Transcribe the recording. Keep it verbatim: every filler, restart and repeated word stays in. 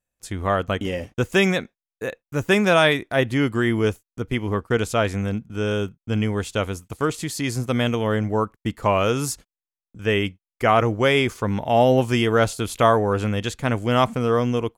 too hard. Like yeah. the thing that the thing that I, I do agree with the people who are criticizing the, the the newer stuff is that the first two seasons of The Mandalorian worked because they got away from all of the rest of Star Wars and they just kind of went off in their own little